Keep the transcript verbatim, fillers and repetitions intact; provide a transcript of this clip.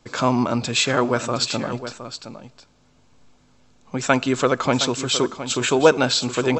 to come and to share with us tonight. We thank you for the Council for so, Social Witness and for the